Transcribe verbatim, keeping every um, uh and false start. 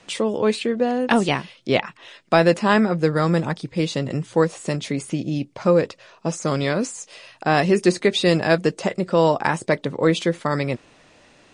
natural oyster beds. Oh, yeah. Yeah. By the time of the Roman occupation in fourth century C E, poet Ausonius, uh, his description of the technical aspect of oyster farming and